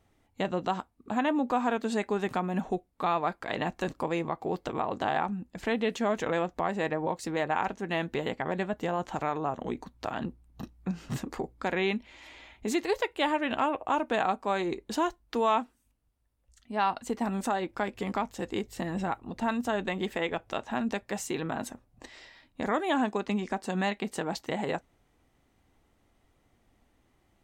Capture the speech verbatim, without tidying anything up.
Ja tota, hänen mukaan harjoitus ei kuitenkaan mennyt hukkaan, vaikka ei näyttänyt kovin vakuuttavalta. Ja Fred ja George olivat paiseiden vuoksi vielä ärtyneempiä ja kävelivät jalat harallaan uikuttaen pukkariin. Ja sitten yhtäkkiä Harryn arpe alkoi sattua. Ja sitten hän sai kaikkien katseet itseensä, mutta hän sai jotenkin feikattua, että hän tökkäsi silmänsä. Ja Ronia hän kuitenkin katsoi merkitsevästi ja heijat.